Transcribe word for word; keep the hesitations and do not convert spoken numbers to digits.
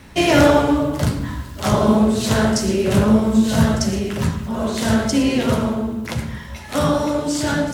Om Shanti, Om Shanti, Om Shanti, Om.